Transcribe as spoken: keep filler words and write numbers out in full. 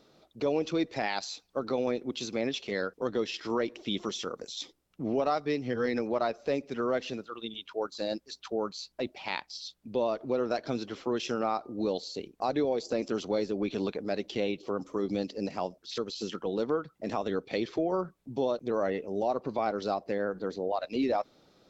go into a pass or go in, which is managed care, or go straight fee for service. What I've been hearing and what I think the direction that they're leaning towards in is towards a pass. But whether that comes into fruition or not, we'll see. I do always think there's ways that we can look at Medicaid for improvement in how services are delivered and how they are paid for. But there are a lot of providers out there. There's a lot of need out there.